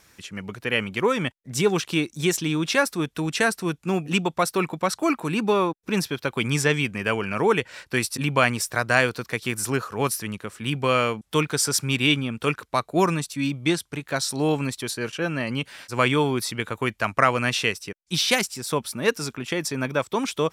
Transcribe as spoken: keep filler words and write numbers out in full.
богатырями-героями. Девушки, если и участвуют, то участвуют, ну, либо постольку-поскольку, либо, в принципе, в такой незавидной довольно роли. То есть, либо они страдают от каких-то злых родственников, либо только со смирением, только покорностью и беспрекословностью совершенно они завоевывают себе какое-то там право на счастье. И счастье, собственно, это заключается иногда в том, что